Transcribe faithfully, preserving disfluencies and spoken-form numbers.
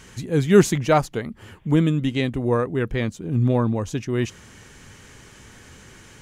As you're suggesting, women began to wear, wear pants in more and more situations.